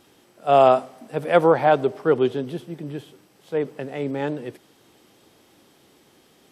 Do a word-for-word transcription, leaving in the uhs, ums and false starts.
uh, have ever had the privilege, and just you can just say an amen if